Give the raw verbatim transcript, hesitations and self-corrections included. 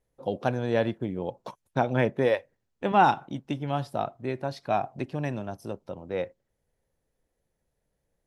お金のやりくりを考えて、で、まあ、行ってきました。で、確か、で、去年の夏だったので、